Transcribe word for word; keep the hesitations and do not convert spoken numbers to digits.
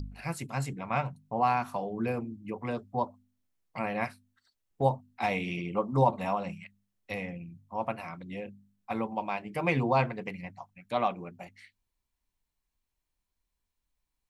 ห้าสิบห้าสิบแล้วมั้งเพราะว่าเขาเริ่มยกเลิกพวกอะไรนะพวกไอ้รถร่วมแล้วอะไรเงี้ยเออเพราะว่าปัญหามันเยอะอารมณ์ประมาณนี้ก็ไม่รู้ว่ามันจะเป็นยังไงต่อเนี่ยก็รอดูกันไป